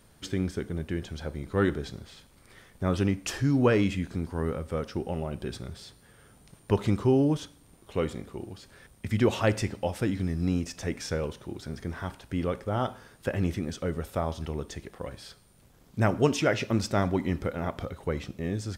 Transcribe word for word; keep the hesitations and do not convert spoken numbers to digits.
things that are going to do in terms of helping you grow your business. Now, there's only two ways you can grow a virtual online business: booking calls, closing calls. If you do a high ticket offer, you're going to need to take sales calls, and it's going to have to be like that for anything that's over a thousand dollar ticket price. Now, once you actually understand what your input and output equation is, there's